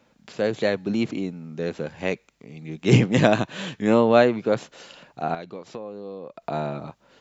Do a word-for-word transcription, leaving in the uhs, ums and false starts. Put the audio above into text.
precisely I believe in there's a hack in the game ya you know why because uh I got saw uh